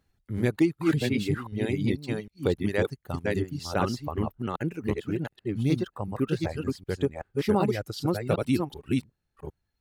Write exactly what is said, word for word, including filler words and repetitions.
مےٚ گٔیہِ خوشی زِ میٲنۍ نیٚچِوۍ پٔتمہِ رٮ۪تہٕ تجرُبی سان پنُن under graduate major computer sciences پٮ۪ٹھ شمالیاتس منٛز تبدیل کوٚر۔